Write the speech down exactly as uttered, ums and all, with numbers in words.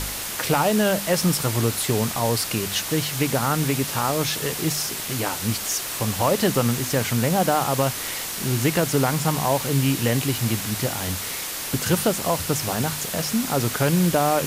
kleine Essensrevolution ausgeht, sprich vegan, vegetarisch, ist ja nichts von heute, sondern ist ja schon länger da, aber sickert so langsam auch in die ländlichen Gebiete ein. Betrifft das auch das Weihnachtsessen? Also können da